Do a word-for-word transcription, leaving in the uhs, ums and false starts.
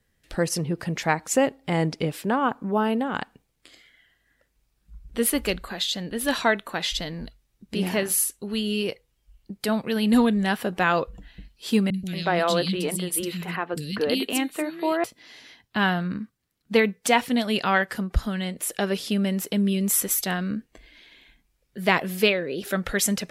person who contracts it? And if not, why not? This is a good question. This is a hard question because yeah. we don't really know enough about human biology, biology and disease, and disease to have a good, good answer, answer for it. Um, there definitely are components of a human's immune system that vary from person to